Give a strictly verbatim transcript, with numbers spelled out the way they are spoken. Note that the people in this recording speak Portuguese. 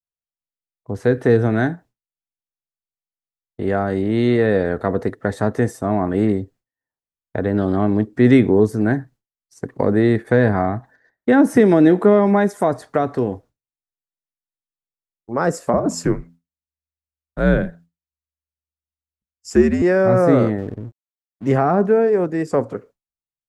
Com certeza, né? E aí, é, acaba ter que prestar atenção ali, querendo ou não, é muito perigoso, né? Você pode ferrar. E assim, mano, e o que é o mais fácil pra tu? Mais fácil É. seria Assim, de hardware ou de software?